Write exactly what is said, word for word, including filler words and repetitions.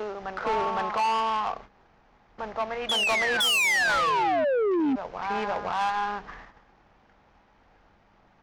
มันคือมันก็มันก็ไม่ได้มันก็ไม่ได้ดีอะไรแบบว่าที่แบบว่า